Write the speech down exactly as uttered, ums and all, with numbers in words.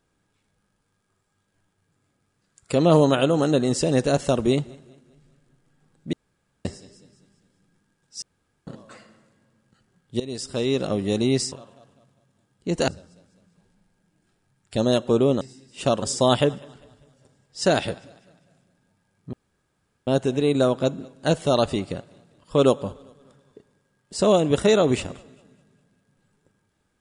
كما هو معلوم أن الإنسان يتأثر به جليس خير أو جليس يتأثر، كما يقولون شر الصاحب ساحب، ما تدري إلا وقد أثر فيك خلقه سواء بخير أو بشر.